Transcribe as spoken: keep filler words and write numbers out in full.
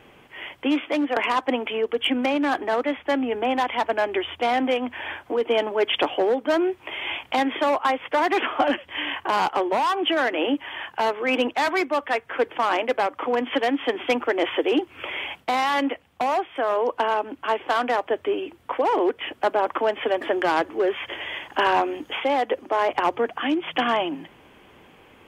These things are happening to you, but you may not notice them. You may not have an understanding within which to hold them. And so I started on uh, a long journey of reading every book I could find about coincidence and synchronicity. And also, um, I found out that the quote about coincidence and God was um, said by Albert Einstein.